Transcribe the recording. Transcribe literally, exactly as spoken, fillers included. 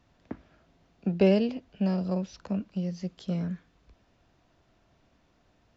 белль на русском языке